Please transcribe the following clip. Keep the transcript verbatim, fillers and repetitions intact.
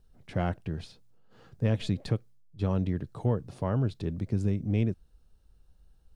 tractors. They actually took John Deere to court, the farmers did, because they made it